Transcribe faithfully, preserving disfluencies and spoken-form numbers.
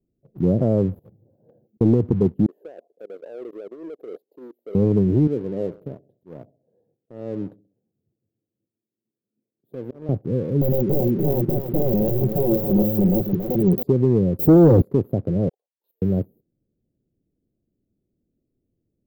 You have the lip that you set, and of all of you, we look at his teeth and everything, he was an old cat. Yeah. And so when I was still fucking old. And like,